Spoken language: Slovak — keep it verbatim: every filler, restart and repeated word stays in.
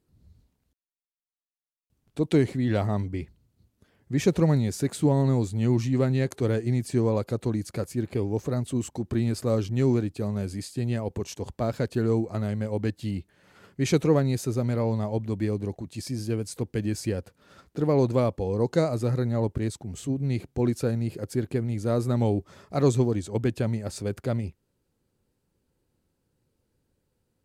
Toto je chvíľa hanby. Vyšetrovanie sexuálneho zneužívania, ktoré iniciovala katolícka cirkev vo Francúzsku, priniesla až neuveriteľné zistenia o počtoch páchateľov a najmä obetí. Vyšetrovanie sa zameralo na obdobie od roku devätnásťstopäťdesiat. Trvalo dva a pol roka a zahŕňalo prieskum súdnych, policajných a cirkevných záznamov a rozhovory s obeťami a svedkami.